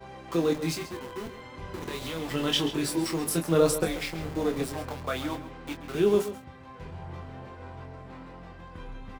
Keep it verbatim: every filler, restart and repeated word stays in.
Около десяти минут, когда я уже начал прислушиваться к нарастающему в городе звукам боев и взрывов,